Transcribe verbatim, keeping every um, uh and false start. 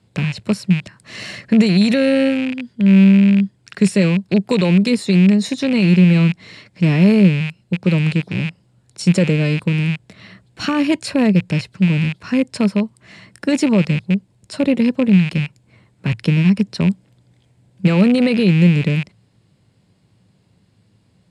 싶었습니다. 근데 일은 음 글쎄요. 웃고 넘길 수 있는 수준의 일이면 그냥 에이 웃고 넘기고 진짜 내가 이거는 파헤쳐야겠다 싶은 거는 파헤쳐서 끄집어내고 처리를 해버리는 게 맞기는 하겠죠. 명은님에게 있는 일은